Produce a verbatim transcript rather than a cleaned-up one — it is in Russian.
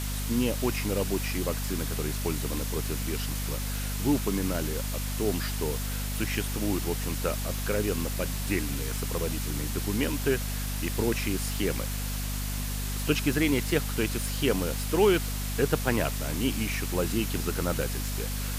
не очень рабочие вакцины, которые использованы против бешенства. Вы упоминали о том, что существуют, в общем-то, откровенно поддельные сопроводительные документы и прочие схемы. С точки зрения тех, кто эти схемы строит, это понятно, они ищут лазейки в законодательстве.